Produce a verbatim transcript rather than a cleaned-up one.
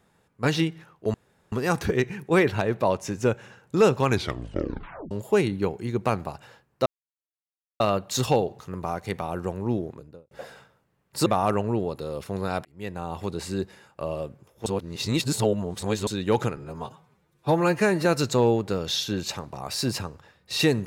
没关系，我我们要对未来保持着乐观的想法，我们会有一个办法，呃，之后可能把它可以把它融入我们的，只把它融入我的风筝 App 里面啊，或者是呃，或者说你行驶从我们什么时候是有可能的嘛。好，我们来看一下这周的市场吧，市场现